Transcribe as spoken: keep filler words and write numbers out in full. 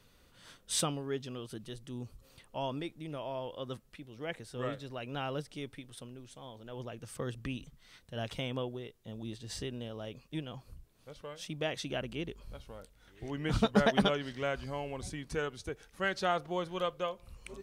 some originals that just do all make you know all other people's records. So right. it's just like, nah, let's give people some new songs. And that was like the first beat that I came up with, and we was just sitting there like, you know. That's right. She back, she got to get it. That's right. Well, we miss you back. We love you. We glad you're home. Want to see you tear up the stage. Franchise Boys, what up, though?